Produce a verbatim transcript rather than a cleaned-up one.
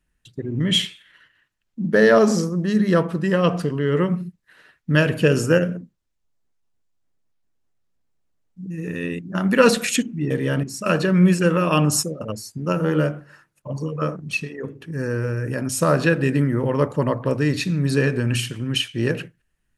Girilmiş. Beyaz bir yapı diye hatırlıyorum. Merkezde. Ee, Yani biraz küçük bir yer, yani sadece müze ve anısı var aslında, öyle fazla da bir şey yok. Ee, yani sadece dediğim gibi orada konakladığı için müzeye dönüştürülmüş bir yer.